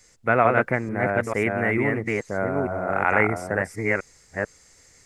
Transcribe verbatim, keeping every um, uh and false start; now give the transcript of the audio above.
بلعه ده كان آه، سيدنا يونس آه، عليه السلام.